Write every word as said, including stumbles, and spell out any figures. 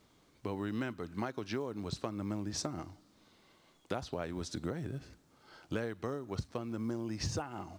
But remember, Michael Jordan was fundamentally sound. That's why he was the greatest. Larry Bird was fundamentally sound.